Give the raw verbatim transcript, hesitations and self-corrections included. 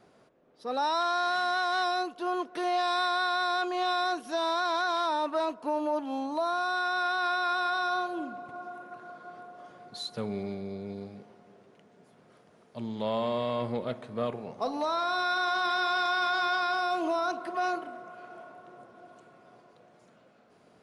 صلاة القيام أثابكم الله. استووا. الله أكبر. الله أكبر.